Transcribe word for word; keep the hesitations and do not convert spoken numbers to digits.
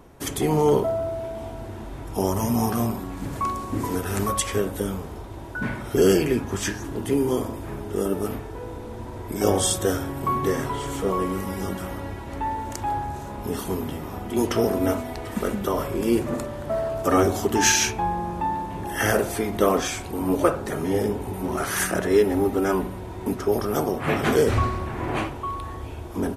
گفتیم و آرام آرام مرحمت کردم. خیلی کوچیک بودیم ما، تقریبا یازده ده سالی یادم میخوندیم. اینطور نبود و داهی برای خودش حرفی داشت، مقدمه مؤخره نمیدونم، اینطور نبود. من